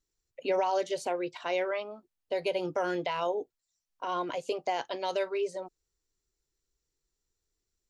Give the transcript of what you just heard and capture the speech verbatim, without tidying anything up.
urologists are retiring. They're getting burned out. Um, I think that another reason